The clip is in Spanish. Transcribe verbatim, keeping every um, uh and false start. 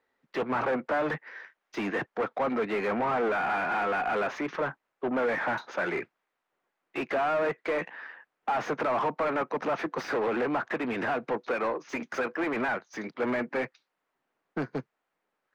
más rentable. Si después cuando lleguemos a la, a la, a la cifra, tú me dejas salir. Y cada vez que hace trabajo para el narcotráfico se vuelve más criminal, por, pero sin ser criminal, simplemente